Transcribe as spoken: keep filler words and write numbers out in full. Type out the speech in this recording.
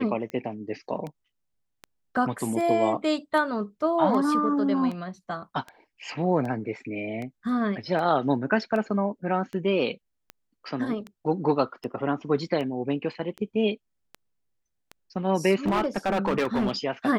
行かれてたんですか？も学ともと生は。でいたのと、仕事でもいあました。あ、あ、そうなんですね。はい。じゃあ、もう昔からそのフランスで、そのはい。語、語学というかフランス語自体もお勉強されてて、そのベースもあそうでったから、こうすね。旅行はい。もしやすかっ